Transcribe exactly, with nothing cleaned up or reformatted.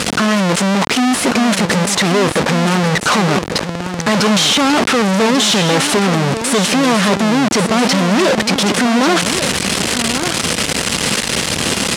eye of mocking significance towards the commanded conduct, and in sharp revulsion of feeling, Sophia had need to bite her lip to keep from laughing.